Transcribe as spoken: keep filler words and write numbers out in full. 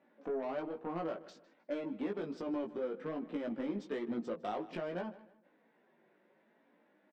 for Iowa products. And given some of the Trump campaign statements about China,